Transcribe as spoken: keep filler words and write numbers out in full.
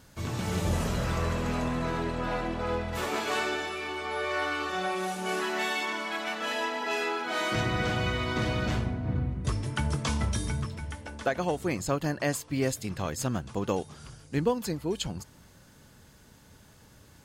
大家好，歡迎收聽 S B S 電台新聞報道。聯邦政府從